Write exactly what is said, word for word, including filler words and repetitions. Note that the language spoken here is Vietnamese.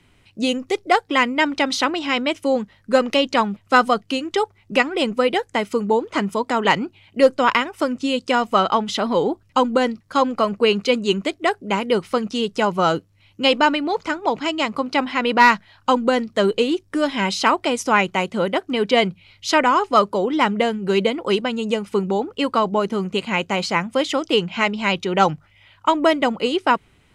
Diện tích đất là năm trăm sáu mươi hai mét vuông, gồm cây trồng và vật kiến trúc gắn liền với đất tại phường bốn thành phố Cao Lãnh, được tòa án phân chia cho vợ ông sở hữu. Ông bên không còn quyền trên diện tích đất đã được phân chia cho vợ. Ngày ba mươi mốt tháng một năm hai nghìn không trăm hai mươi ba, ông bên tự ý cưa hạ sáu cây xoài tại thửa đất nêu trên. Sau đó, vợ cũ làm đơn gửi đến Ủy ban Nhân dân phường bốn yêu cầu bồi thường thiệt hại tài sản với số tiền hai mươi hai triệu đồng. Ông bên đồng ý và